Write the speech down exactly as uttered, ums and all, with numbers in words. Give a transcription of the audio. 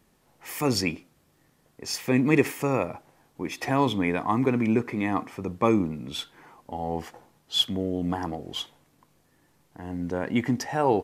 fuzzy. It's made of fur, which tells me that I'm going to be looking out for the bones of small mammals. And uh, you can tell